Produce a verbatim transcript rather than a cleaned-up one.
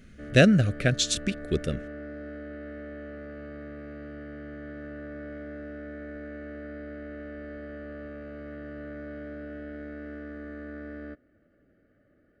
then thou canst speak with them.